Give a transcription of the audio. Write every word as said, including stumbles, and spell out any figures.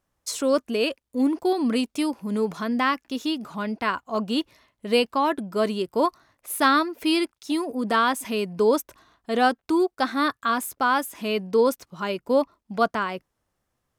स्रोतले उनको मृत्यु हुनुभन्दा केही घन्टाअघि रेकर्ड गरिएको साम फिर क्यूँ उदास है दोस्त र तू कहाँ आस पास है दोस्त भएको बताए।